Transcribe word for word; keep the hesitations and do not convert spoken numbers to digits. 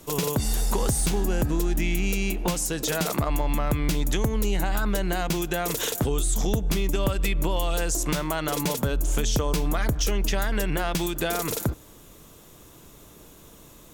کسخوبه بودی واسه جمع، اما من میدونی همه نبودم. پس خوب میدادی با اسم من، اما بهت فشار اومد چون کنه نبودم.